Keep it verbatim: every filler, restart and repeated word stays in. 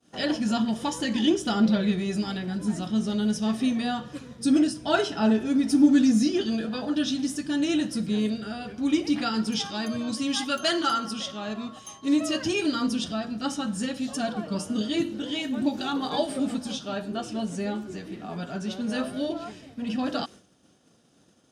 Ehrlich gesagt noch fast der geringste Anteil gewesen an der ganzen Sache, sondern es war vielmehr, zumindest euch alle irgendwie zu mobilisieren, über unterschiedlichste Kanäle zu gehen, äh, Politiker anzuschreiben, muslimische Verbände anzuschreiben, Initiativen anzuschreiben. Das hat sehr viel Zeit gekostet. Reden, Reden, Programme, Aufrufe zu schreiben, das war sehr, sehr viel Arbeit. Also ich bin sehr froh, wenn ich heute